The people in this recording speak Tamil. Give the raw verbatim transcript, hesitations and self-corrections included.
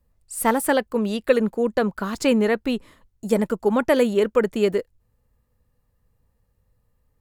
சலசலக்கும் ஈக்களின் கூட்டம் காற்றை நிரப்பி எனக்கு குமட்டலை ஏற்படுத்தியது.